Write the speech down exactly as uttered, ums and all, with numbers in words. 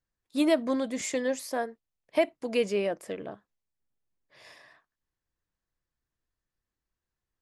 Yine bunu düşünürsen hep bu geceyi hatırla.